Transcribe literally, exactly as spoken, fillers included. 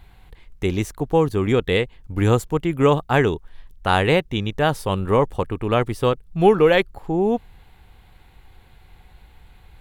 টেলিস্ক'পৰ জৰিয়তে বৃহস্পতি গ্ৰহ আৰু তাৰে তিনিটা চন্দ্ৰৰ ফটো তোলাৰ পিছত মোৰ ল'ৰাই খুব